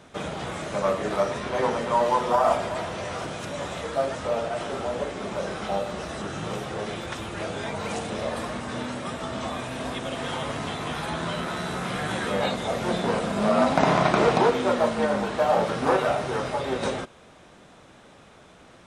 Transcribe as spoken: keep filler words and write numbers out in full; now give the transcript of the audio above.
Up there in the south, and you're out there, plenty of things.